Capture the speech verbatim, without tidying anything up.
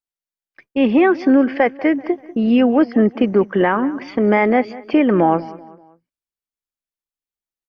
Ihi snulfant-d yiwet n tiddukla, semman-as Tilmuz.